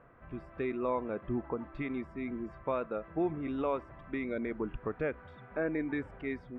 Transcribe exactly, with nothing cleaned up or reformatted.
to stay longer to continue seeing his father, whom he lost being unable to protect. And in this case,